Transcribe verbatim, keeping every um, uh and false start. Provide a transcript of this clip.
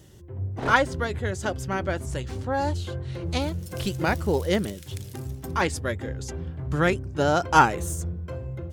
Icebreakers helps my breath stay fresh and keep my cool image. Icebreakers, break the ice.